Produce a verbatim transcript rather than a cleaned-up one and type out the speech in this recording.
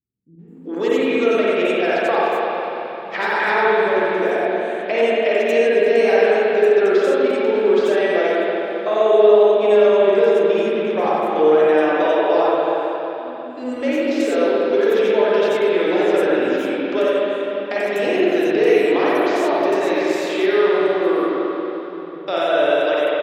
When are you going to make any paths profitable? How, how are you going to do that? And at the end of the day, I think that there are some people who are saying, like, oh, well, you know, it doesn't need to be profitable right now, blah, blah, blah. Maybe so, because you are just getting your life underneath you. But at the end of the day, Microsoft is a shareholder, uh, like,